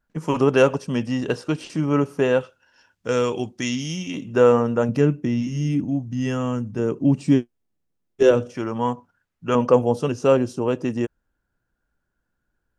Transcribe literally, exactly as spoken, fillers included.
Il faudrait d'ailleurs que tu me dises, est-ce que tu veux le faire euh, au pays, dans, dans quel pays, ou bien de, où tu es actuellement. Donc, en fonction de ça, je saurais te dire.